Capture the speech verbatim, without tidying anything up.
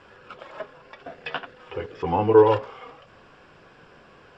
Take the thermometer off.